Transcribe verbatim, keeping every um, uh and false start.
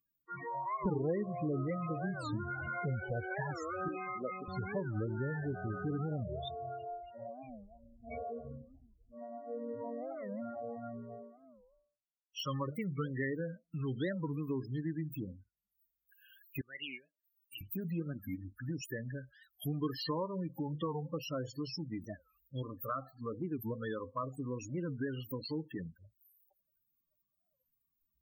Terreiros Lhanga Vício, um podcast da Associação Lhanga de Cultura Mirandesa. São Martinho de Bangueira, novembro de dois mil e vinte e um. Tio Maria e tio Diamantino, que Deus tenha, conversaram e contaram passagens da sua vida, um retrato da vida da maior parte dos mirandeses dos oitenta.